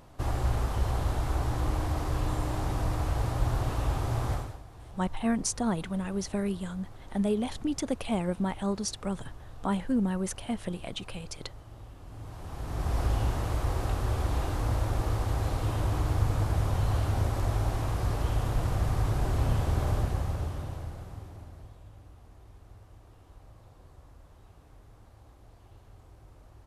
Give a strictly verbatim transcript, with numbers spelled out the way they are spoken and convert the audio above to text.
My parents died when I was very young, and they left me to the care of my eldest brother, by whom I was carefully educated.